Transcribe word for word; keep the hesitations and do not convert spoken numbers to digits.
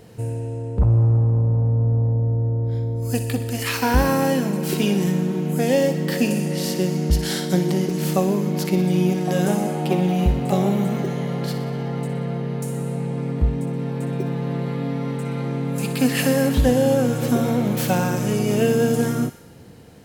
We could be high on feeling red creases under the folds. Give me your love, give me your bones. We could have love on fire.